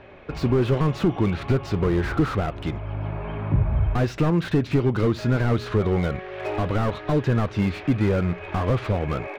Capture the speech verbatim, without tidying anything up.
Lützeburg auch an Zukunft Lützeburgisch geschwärzt gehen. Als Land steht vor großen Herausforderungen, aber auch Alternativideen und Reformen.